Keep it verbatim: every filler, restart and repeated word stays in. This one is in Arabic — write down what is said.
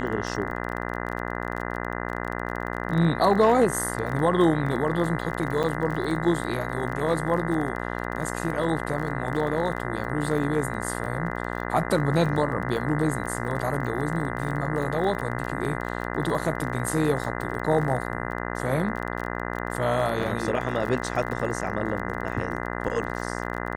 غير الشغل. امم او جواز يعني برضو من برضو لازم تحط الجواز برضو ايه جزء يعني. والجواز برضو ناس كتير قوي بتعمل الموضوع دوت ويعملوه زي بيزنس فاهم. حتى البنات بره بيعملوه بيزنس اللي هو تعالى اتجوزني واديني المبلغ دوت واديك الايه وتبقى خدت الجنسيه وخدت الاقامه فاهم. انا فيعني بصراحه ما قابلتش حد خالص عملنا من الناحيه دي خالص.